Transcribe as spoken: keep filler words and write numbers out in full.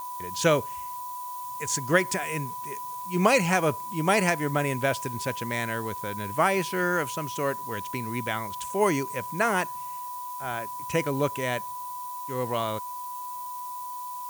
So it's a great time. And you might have a you might have your money invested in such a manner with an advisor of some sort where it's being rebalanced for you. If not, uh, take a look at your overall